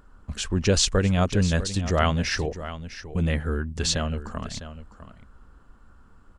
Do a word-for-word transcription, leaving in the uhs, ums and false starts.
were just spreading out their nets to dry on the shore when they heard the sound of crying.